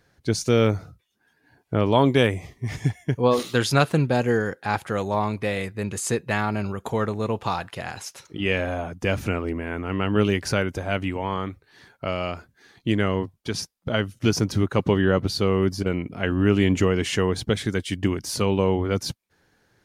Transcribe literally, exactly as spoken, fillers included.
just a, a long day. Well, there's nothing better after a long day than to sit down and record a little podcast. Yeah, definitely, man. I'm I'm really excited to have you on. Uh, you know, just I've listened to a couple of your episodes and I really enjoy the show, especially that you do it solo. That's